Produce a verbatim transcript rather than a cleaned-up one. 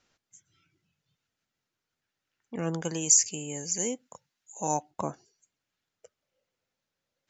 английский язык окко